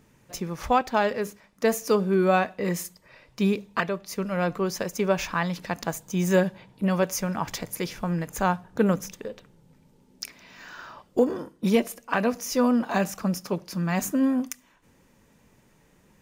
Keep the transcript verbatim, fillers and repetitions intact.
Vorteil ist, desto höher ist die Adoption oder größer ist die Wahrscheinlichkeit, dass diese Innovation auch tatsächlich vom Nutzer genutzt wird. Um jetzt Adoption als Konstrukt zu messen,